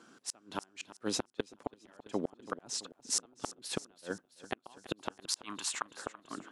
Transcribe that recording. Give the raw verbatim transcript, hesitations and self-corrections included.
Sometimes presented to one breast, sometimes to another, and oftentimes seem to strike her own.